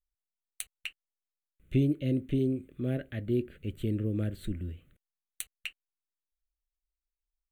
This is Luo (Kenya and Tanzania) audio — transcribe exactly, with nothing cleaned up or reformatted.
Piny en piny mar adek e chenro mar sulwe.